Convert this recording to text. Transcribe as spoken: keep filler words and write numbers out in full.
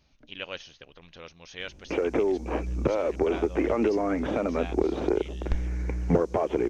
Y luego eso, si te gustan mucho los museos, pues... So I told Bob was that the underlying sentiment was uh, more positive.